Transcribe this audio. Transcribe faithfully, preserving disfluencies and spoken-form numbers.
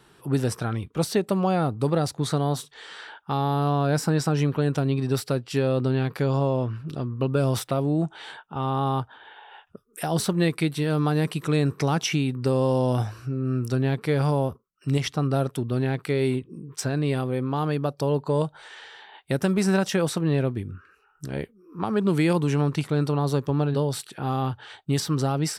obidve strany. Proste je to moja dobrá skúsenosť a ja sa nesnažím klienta nikdy dostať do nejakého blbého stavu a ja osobne, keď ma nejaký klient tlačí do, do nejakého neštandardu, do nejakej ceny a viem, máme iba toľko, ja ten biznes radšej osobne nerobím. Hej. Mám jednu výhodu, že mám tých klientov naozaj pomerne dosť a nie som závislý